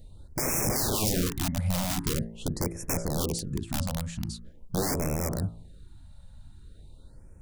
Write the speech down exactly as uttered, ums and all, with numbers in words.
Abraham Lincoln should take special notice of these resolutions more than another.